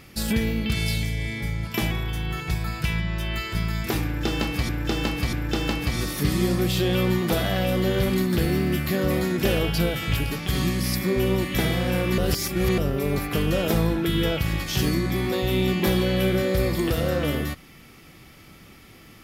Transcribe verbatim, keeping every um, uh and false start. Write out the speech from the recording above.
Streets. The flourishing violin Macon Delta to the peaceful timeless of Columbia, shooting a bullet of love.